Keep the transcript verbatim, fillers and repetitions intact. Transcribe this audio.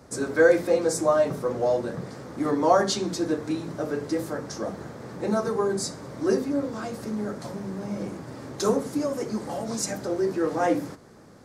It's a very famous line from Walden. You're marching to the beat of a different drum. In other words, live your life in your own way. Don't feel that you always have to live your life